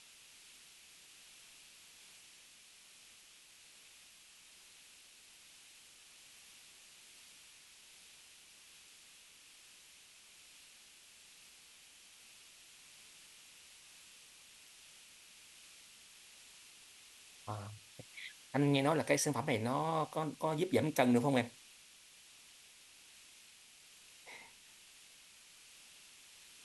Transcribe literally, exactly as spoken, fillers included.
Ờ. Anh nghe nói là cái sản phẩm này nó có có giúp giảm cân được không em?